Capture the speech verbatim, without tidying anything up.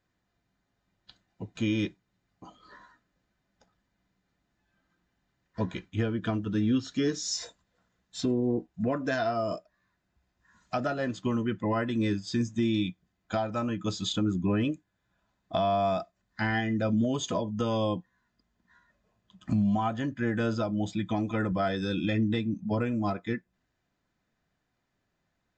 Okay. Okay, here we come to the use case. So what the uh, other line is going to be providing is, since the Cardano ecosystem is growing uh, and uh, most of the margin traders are mostly conquered by the lending borrowing market,